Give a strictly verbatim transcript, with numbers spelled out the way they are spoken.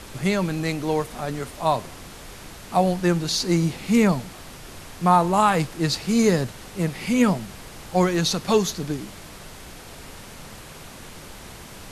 Him and then glorifying your Father. I want them to see Him. My life is hid in Him, or it is supposed to be.